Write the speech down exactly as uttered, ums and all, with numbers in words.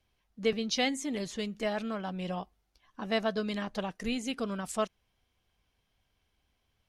De Vincenzi nel suo interno la mirò: aveva dominato la crisi con una forza